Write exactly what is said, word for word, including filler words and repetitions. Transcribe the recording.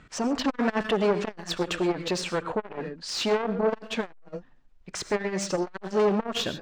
Sometime after the events which we have just recorded, Sieur Boulatruelle experienced a lively emotion.